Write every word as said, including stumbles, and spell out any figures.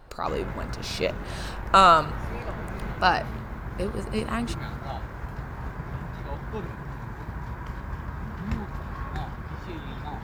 probably went to shit. Um, but it was, it actually,